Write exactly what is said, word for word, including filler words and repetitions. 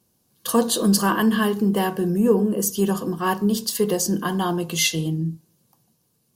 Trotz unserer anhaltender Bemühungen ist jedoch im Rat nichts für dessen Annahme geschehen.